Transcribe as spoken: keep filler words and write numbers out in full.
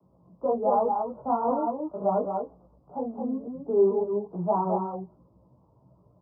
deuawd, llaw, roes, teulu, byw, ddaw.